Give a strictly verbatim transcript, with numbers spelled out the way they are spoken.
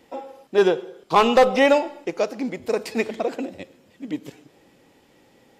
නේද? කණ්ඩක් ගේනවා. එක අතකින් පිටරක් කියන එක නරක නෑ. පිටර.